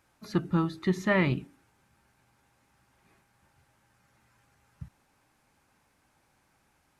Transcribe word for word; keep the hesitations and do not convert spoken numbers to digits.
Supposed to say?